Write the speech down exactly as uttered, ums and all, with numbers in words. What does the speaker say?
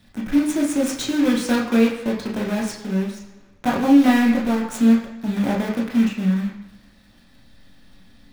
The princesses too were so grateful to the rescuers that one married the blacksmith and the other the countryman.